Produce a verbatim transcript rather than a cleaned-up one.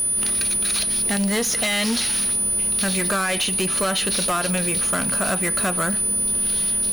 And this end of your guide should be flush with the bottom of your front co of your cover.